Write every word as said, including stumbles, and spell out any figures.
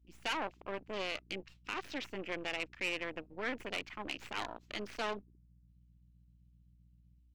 self or the imposter syndrome that I've created or the words that I tell myself. And so